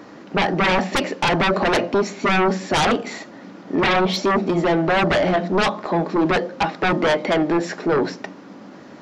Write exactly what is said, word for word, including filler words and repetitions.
but there are six other collective sales sites launched since December that have not concluded after their tenders closed.